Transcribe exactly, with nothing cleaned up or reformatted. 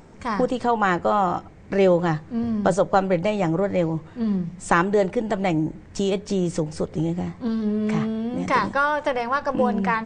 ผู้ที่เข้ามาก็เร็วค่ะประสบความสำเร็จได้อย่างรวดเร็วสามเดือนขึ้นตำแหน่ง จี เอส จี สูงสุดอย่างเงี้ยค่ะค่ะก็แสดงว่ากระบวนการ